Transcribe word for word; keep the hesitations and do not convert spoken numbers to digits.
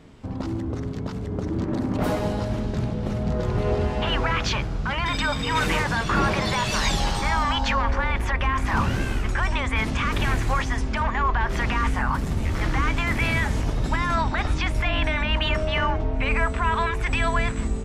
Hey, Ratchet, I'm gonna do a few repairs on Croc and Zephyr. Then I'll meet you on planet Sargasso. The good news is Tachyon's forces don't know about Sargasso. The bad news is, well, let's just say there may be a few bigger problems to deal with.